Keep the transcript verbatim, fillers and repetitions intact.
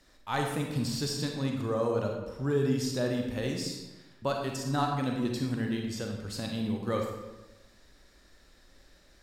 I think, consistently grow at a pretty steady pace, but it's not going to be a two hundred eighty-seven percent annual growth.